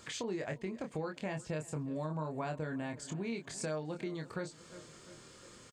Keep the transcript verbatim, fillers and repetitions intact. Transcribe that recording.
Actually, I think the forecast has some warmer weather next week, so look in your crystal